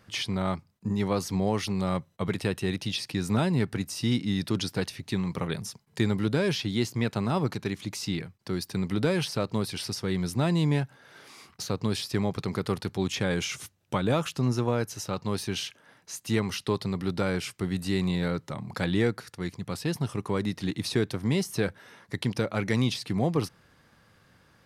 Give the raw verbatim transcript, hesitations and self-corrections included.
невозможно, обретя теоретические знания, прийти и тут же стать эффективным управленцем. Ты наблюдаешь, и есть мета-навык — это рефлексия. То есть ты наблюдаешь, соотносишь со своими знаниями, соотносишь с тем опытом, который ты получаешь в полях, что называется, соотносишь с тем, что ты наблюдаешь в поведении там, коллег, твоих непосредственных руководителей, и все это вместе каким-то органическим образом